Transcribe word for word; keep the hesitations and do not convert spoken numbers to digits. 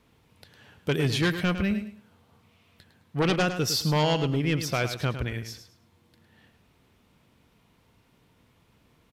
But is your company? What about the small to medium-sized companies?